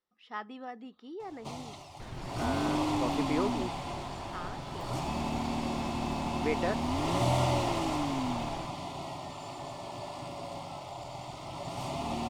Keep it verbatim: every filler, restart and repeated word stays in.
शादी वादी की या नहीं? आ, कॉफी पियोगी? हाँ क्यों? वेटर।